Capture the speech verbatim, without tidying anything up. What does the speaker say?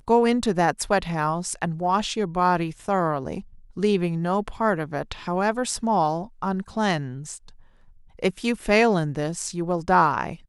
Go into that sweat house and wash your body thoroughly, leaving no part of it, however small, uncleansed. If you fail in this, you will die.